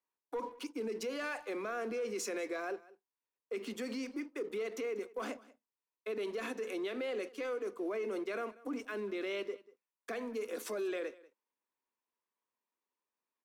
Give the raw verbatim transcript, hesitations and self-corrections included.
ɓokki ina jeya e maandeji Sénégal e ki jogi ɓiɓɓe biyeteɗe ɓohe eɗe jahda e nyamele kewɗe ko wayno njaram ɓuri andirede kanje e follere